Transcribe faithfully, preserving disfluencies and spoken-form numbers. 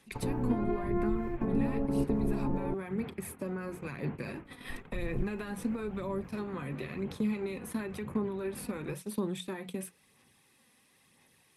Küçük konulardan bile işte bize haber vermek istemezlerdi. Ee, nedense böyle bir ortam vardı yani ki hani sadece konuları söylese sonuçta herkes